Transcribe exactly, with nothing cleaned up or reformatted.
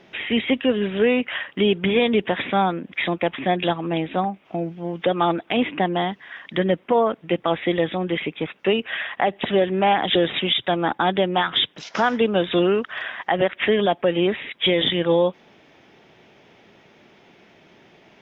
C'est sécuriser les biens des personnes qui sont absentes de leur maison. On vous demande instamment de ne pas dépasser la zone de sécurité. Actuellement, je suis justement en démarche pour prendre des mesures, avertir la police qui agira